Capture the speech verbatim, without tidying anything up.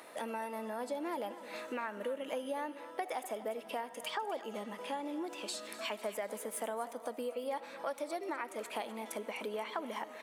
أمانا وجمالا. مع مرور الأيام بدأت البركة تتحول إلى مكان مدهش، حيث زادت الثروات الطبيعية وتجمعت الكائنات البحرية حولها.